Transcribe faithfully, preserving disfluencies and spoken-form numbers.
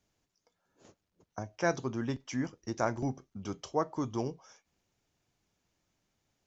Un cadre de lecture est un groupe de trois codons